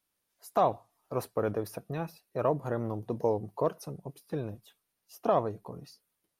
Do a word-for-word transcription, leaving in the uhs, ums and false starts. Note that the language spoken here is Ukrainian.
— Став! — розпорядився князь, і роб гримнув дубовим корцем об стільницю. — Страви якоїсь.